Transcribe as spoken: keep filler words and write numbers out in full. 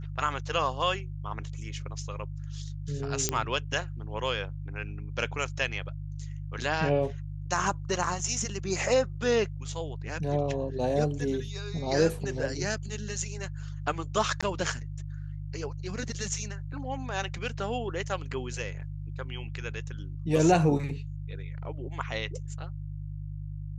فانا عملت لها هاي ما عملتليش، فانا استغربت. فاسمع الواد ده من ورايا من البلكونه الثانيه بقى يقول لها اه ده عبد العزيز اللي بيحبك، وصوت يا ابن اه يا العيال ابن ال... دي انا يا ابن عارفهم ال... العيال دي. يا ابن اللذينه. قامت ضحكه ودخلت يا يا ولاد اللذينه. المهم يعني كبرت اهو لقيتها متجوزاه يعني من كام يوم كده، لقيت يا القصه لهوي. يعني ابو ام حياتي صح.